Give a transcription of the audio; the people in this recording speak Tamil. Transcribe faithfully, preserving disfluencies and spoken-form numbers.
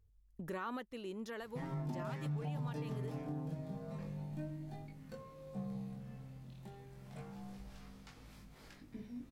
கிராமத்தில் இன்றளவும் ஜாதி ஒழிய மாட்டேங்குது.